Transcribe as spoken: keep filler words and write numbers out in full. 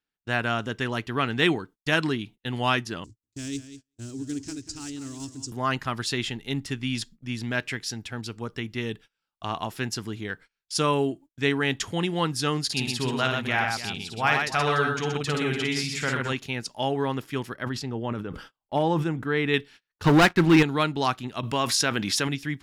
that uh, that they like to run, and they were deadly in wide zone. Okay, uh, we're going to kind of tie in our offensive line conversation into these these metrics in terms of what they did uh, offensively here. So they ran twenty-one zone schemes to eleven gap schemes. Wyatt Teller, Joel Bitonio, J C Tretter, Blake Hance, all were on the field for every single one of them. All of them graded collectively in run blocking above seventy, seventy-three